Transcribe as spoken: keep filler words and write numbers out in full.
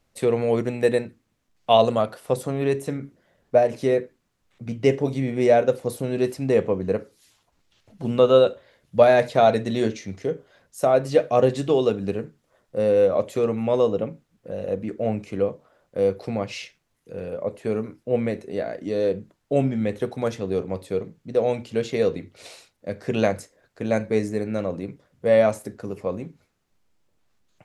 atıyorum o ürünlerin almak, fason üretim, belki bir depo gibi bir yerde fason üretim de yapabilirim. Bunda da bayağı kâr ediliyor çünkü. Sadece aracı da olabilirim. Ee, atıyorum mal alırım. Ee, bir on kilo e, kumaş. Ee, atıyorum on metre ya, ya, on bin metre kumaş alıyorum atıyorum. Bir de on kilo şey alayım. E, kırlent. Kırlent bezlerinden alayım. Veya yastık kılıfı alayım.